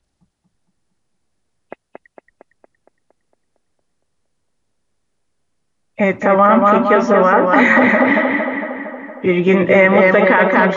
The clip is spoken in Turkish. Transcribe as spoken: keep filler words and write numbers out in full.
E, tamam, peki o zaman. Bir gün e, mutlaka